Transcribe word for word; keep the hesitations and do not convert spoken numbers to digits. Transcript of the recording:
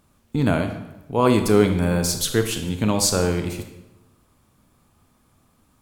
you know, while you're doing the subscription, you can also, if you